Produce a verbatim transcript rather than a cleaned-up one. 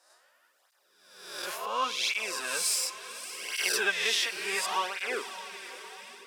To follow Jesus into the mission he is calling you.